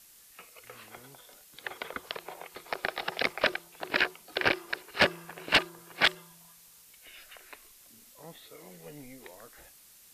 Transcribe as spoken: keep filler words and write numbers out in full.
Also, when you are